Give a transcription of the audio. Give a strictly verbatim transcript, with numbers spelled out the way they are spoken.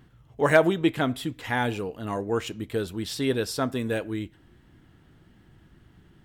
Or have we become too casual in our worship because we see it as something that we